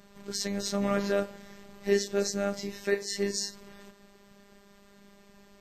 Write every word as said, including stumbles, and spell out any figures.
the singer-songwriter. His personality fits his